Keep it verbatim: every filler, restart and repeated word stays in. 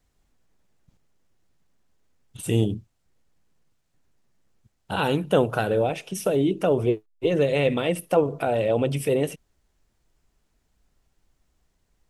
Sim. Ah, então, cara, eu acho que isso aí talvez é é mais tal- é uma diferença